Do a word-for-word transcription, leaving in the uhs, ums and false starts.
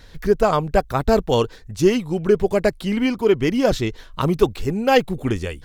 বিক্রেতা আমটা কাটার পর যেই গুবড়ে পোকাটা কিলবিল করে বেরিয়ে আসে, আমি তো ঘেন্নায় কুঁকড়ে যাই।